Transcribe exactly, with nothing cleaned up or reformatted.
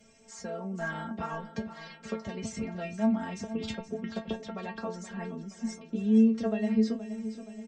Na pauta, fortalecendo ainda mais a política pública para trabalhar causas raízes e trabalhar resultados.